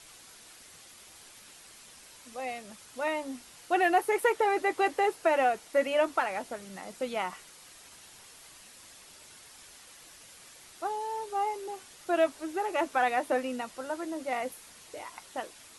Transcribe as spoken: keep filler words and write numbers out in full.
Bueno, bueno. Bueno, no sé exactamente cuánto es, pero te dieron para gasolina, eso ya. Ah, bueno, pero pues era gas para gasolina, por lo menos ya es, ya es algo.